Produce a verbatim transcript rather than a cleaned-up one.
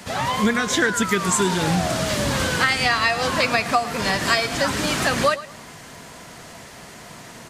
We're not sure it's a good decision. I, yeah, I will take my coconut. I just need some wood.